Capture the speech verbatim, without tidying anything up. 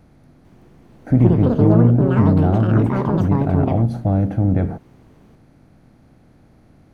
Für die Region Nunavik wird eine Ausweitung der